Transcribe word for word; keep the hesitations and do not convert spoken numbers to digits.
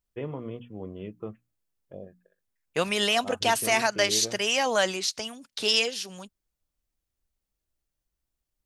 extremamente bonita. É, Eu me lembro a que a região Serra da inteira. Estrela, eles têm um queijo muito